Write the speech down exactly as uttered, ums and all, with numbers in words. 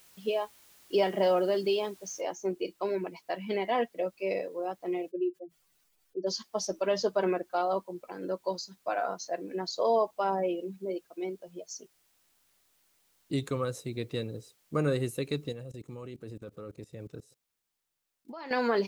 y alrededor del día empecé a sentir como malestar general, creo que voy a tener gripe. Entonces pasé por el supermercado comprando cosas para hacerme una sopa y unos medicamentos y así. ¿Y cómo así que tienes? Bueno, dijiste que tienes así como gripecita, pero ¿qué sientes? Bueno, malestar